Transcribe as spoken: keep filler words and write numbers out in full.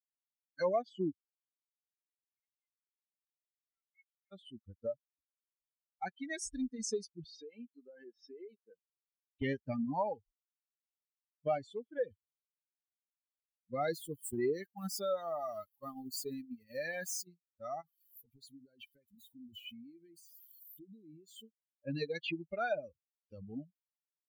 É o açúcar. Açúcar, tá? Aqui nesse trinta e seis por cento da receita, que é etanol, vai sofrer. Vai sofrer com essa, com o I C M S, tá? Com a possibilidade de P E C dos combustíveis, tudo isso é negativo para ela, tá bom?